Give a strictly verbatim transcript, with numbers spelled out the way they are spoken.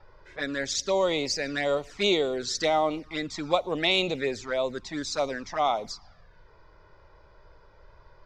and their stories and their fears down into what remained of Israel, the two southern tribes.